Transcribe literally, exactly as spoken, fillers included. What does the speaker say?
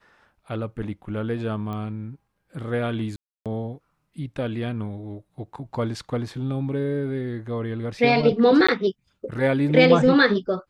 A la película le llaman realismo italiano. O, o cu- ¿cuál es, cuál es el nombre de, de Gabriel García Realismo Márquez? mágico. Realismo Realismo mágico. mágico.